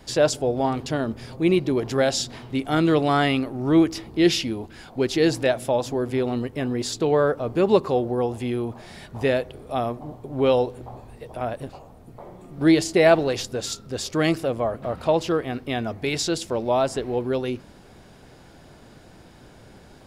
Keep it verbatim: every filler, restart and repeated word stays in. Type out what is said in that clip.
Successful long term, we need to address the underlying root issue, which is that false worldview, and, and restore a biblical worldview that uh, will uh, reestablish the, the strength of our, our culture and, and a basis for laws that will really